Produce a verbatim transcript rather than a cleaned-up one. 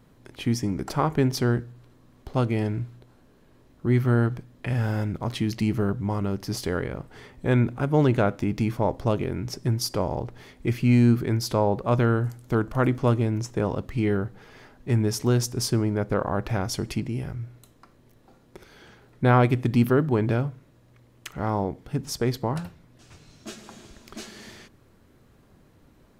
choosing the top insert, plugin, reverb, and I'll choose Deverb mono to stereo. And I've only got the default plugins installed. If you've installed other third-party plugins, they'll appear in this list, assuming that they're R T A S or T D M. Now I get the Deverb window. I'll hit the space bar.